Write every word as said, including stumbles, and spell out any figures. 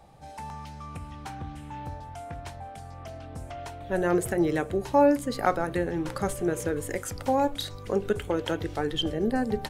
Mein Name ist Daniela Buchholz, ich arbeite im Customer Service Export und betreue dort die baltischen Länder,